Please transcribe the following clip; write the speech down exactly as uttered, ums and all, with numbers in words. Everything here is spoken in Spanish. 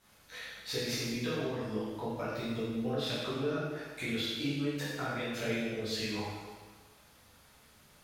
Se les invitó a bordo, compartiendo morsa cruda que los inuit habían traído consigo.